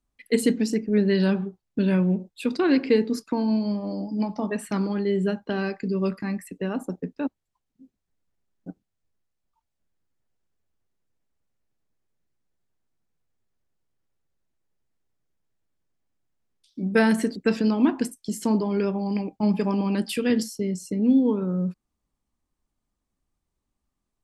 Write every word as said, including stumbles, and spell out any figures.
Et c'est plus sécurisé, j'avoue. J'avoue. Surtout avec euh, tout ce qu'on entend récemment, les attaques de requins, et cetera. Ça fait peur. Ben, c'est tout à fait normal parce qu'ils sont dans leur en- environnement naturel. C'est, c'est nous. euh,